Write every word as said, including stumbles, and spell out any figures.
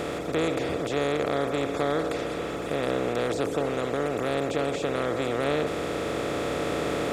Big J R V Park, and there's a phone number, Grand Junction R V Rent.